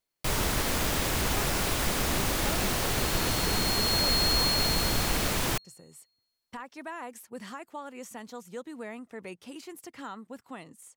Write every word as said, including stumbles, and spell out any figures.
Pack your bags with high-quality essentials you'll be wearing for vacations to come with Quince.